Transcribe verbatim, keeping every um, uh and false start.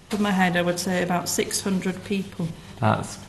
Off my head, I would say about six hundred people. That's